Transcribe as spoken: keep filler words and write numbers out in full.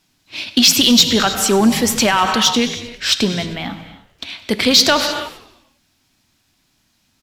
ist sie Inspiration für das Theaterstück Stimmen mehr. Der Christoph